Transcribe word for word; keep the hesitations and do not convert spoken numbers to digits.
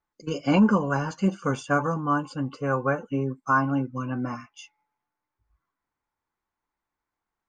The angle lasted for several months until Whitley finally won a match.